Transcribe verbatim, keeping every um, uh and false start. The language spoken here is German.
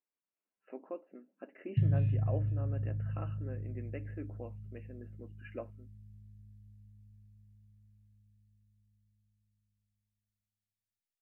Vor kurzem hat Griechenland die Aufnahme der Drachme in den Wechselkursmechanismus beschlossen.